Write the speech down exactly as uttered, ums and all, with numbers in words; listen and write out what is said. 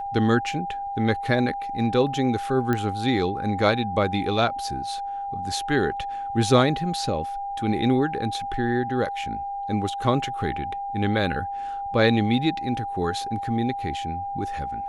The merchant, the mechanic, indulging the fervors of zeal and guided by the elapses of the spirit, resigned himself to an inward and superior direction, and was consecrated, in a manner, by an immediate intercourse and communication with heaven.